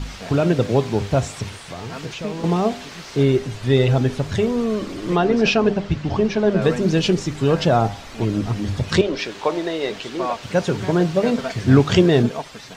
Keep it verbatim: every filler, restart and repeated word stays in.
כולם מדברות באותה שפה, אפשר לומר, והמפתחים מעלים לשם את הפיתוחים שלהם, ובעצם זה שהם ספריות שהמפתחים של כל מיני כלים, אפליקציות וכל מיני דברים, לוקחים מהם